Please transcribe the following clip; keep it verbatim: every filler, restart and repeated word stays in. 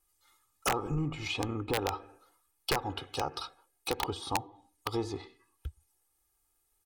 Avenue du Chêne Gala, quarante-quatre, quatre cents Rezé